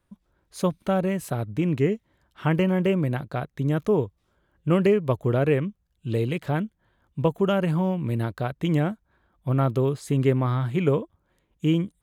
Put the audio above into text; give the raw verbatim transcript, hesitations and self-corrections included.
ᱥᱚᱯᱛᱟᱨᱮ ᱥᱟᱛ ᱫᱤᱱ ᱜᱮ ᱦᱟᱸᱰᱮ ᱱᱷᱟᱰᱮ ᱢᱮᱱᱟᱜ ᱠᱟᱜ ᱛᱤᱧᱟᱹ ᱛᱚ ᱱᱚᱰᱮ ᱵᱟᱸᱠᱩᱲᱟ ᱨᱮᱢ ᱞᱟᱹᱭ ᱞᱮᱠᱷᱟᱱ ᱵᱟᱸᱠᱩᱲᱟ ᱨᱮᱦᱚᱸ ᱢᱮᱱᱟᱜ ᱠᱟᱜ ᱛᱤᱧᱟᱹ ᱚᱱᱟ ᱫᱚ ᱥᱤᱸᱜᱮ ᱢᱟᱦᱟ ᱦᱤᱞᱚᱜ ᱤᱧ